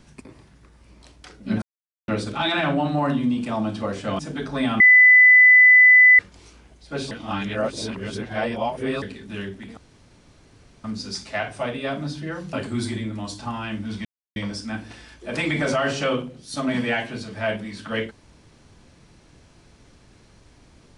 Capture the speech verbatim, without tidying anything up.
I'm going to add one more unique element to our show. Typically on especially on field, there becomes this catfighty atmosphere, like who's getting the most time, who's getting this and that. I think because our show, so many of the actors have had these great